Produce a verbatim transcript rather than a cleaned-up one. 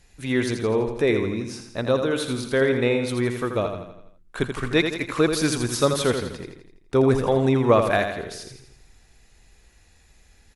years ago, Thales, and others whose very names we have forgotten, could predict eclipses with some certainty, though with only rough accuracy.